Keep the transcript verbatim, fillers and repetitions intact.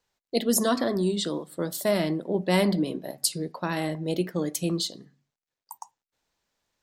It was not unusual for a fan or band member to require medical attention.